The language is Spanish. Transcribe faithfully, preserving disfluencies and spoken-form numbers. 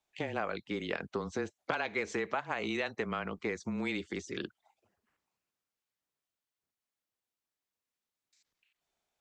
que es la valquiria. Entonces, para que sepas ahí de antemano que es muy difícil.